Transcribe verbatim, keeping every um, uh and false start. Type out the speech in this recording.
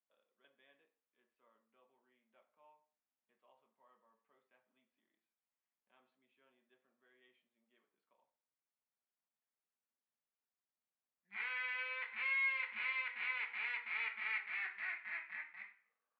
uh, Red Bandit. It's our double reed duck call. It's also part of our Pro Staff Elite series. And I'm just going to be showing you different variations you can get with this call.